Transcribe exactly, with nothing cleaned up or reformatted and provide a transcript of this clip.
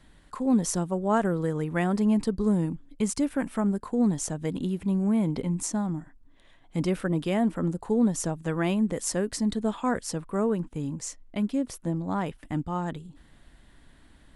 Coolness of a water lily rounding into bloom is different from the coolness of an evening wind in summer, and different again from the coolness of the rain that soaks into the hearts of growing things and gives them life and body.